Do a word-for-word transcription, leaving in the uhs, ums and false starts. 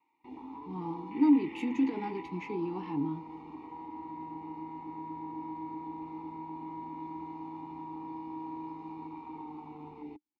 哦，那你居住的那个城市也有海吗？